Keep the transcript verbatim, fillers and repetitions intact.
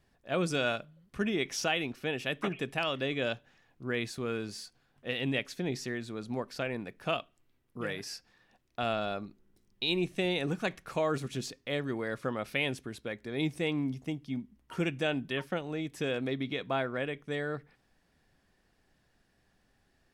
That was a pretty exciting finish. I think the Talladega race was, in the Xfinity Series, was more exciting than the Cup race. Yeah. Um, anything, it looked like the cars were just everywhere from a fan's perspective. Anything you think you could have done differently to maybe get by Reddick there?